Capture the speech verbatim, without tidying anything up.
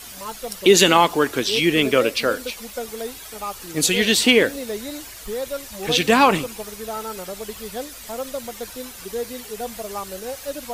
isn't awkward because you didn't go to church. And so you're just here because you're doubting.